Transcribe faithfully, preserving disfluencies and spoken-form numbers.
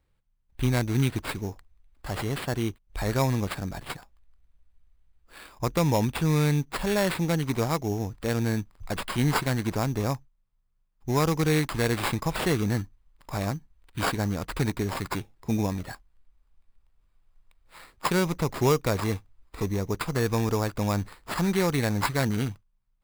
비나 눈이 그치고 다시 햇살이 밝아오는 것처럼 말이죠. 어떤 멈춤은 찰나의 순간이기도 하고 때로는 아주 긴 시간이기도 한데요. 우아로그를 기다려주신 컵스에게는 과연 이 시간이 어떻게 느껴졌을지 궁금합니다. 칠월부터 구월까지 데뷔하고 첫 앨범으로 활동한 삼 개월이라는 시간이